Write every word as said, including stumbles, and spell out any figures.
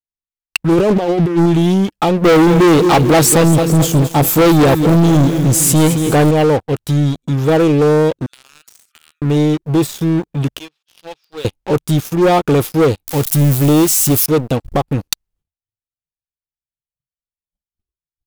Lorang bango bewili ang bewile ablasan kusu afei ya kuni isie ganyalo oti ivare lo me besu like fofwe oti flua klefwe oti vle sifwe dan kpakun